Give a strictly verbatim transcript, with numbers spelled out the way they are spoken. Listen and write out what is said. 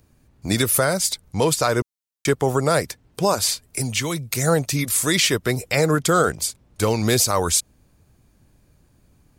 Need it fast? Most items ship overnight. Plus, enjoy guaranteed free shipping and returns. Don't miss our